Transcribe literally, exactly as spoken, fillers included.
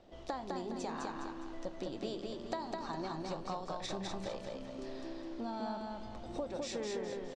氮磷钾的比例氮含量比较高的生长肥，那或者是